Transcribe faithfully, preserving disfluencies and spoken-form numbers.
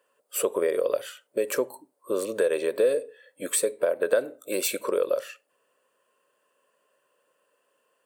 sokuveriyorlar. Ve çok hızlı derecede yüksek perdeden ilişki kuruyorlar.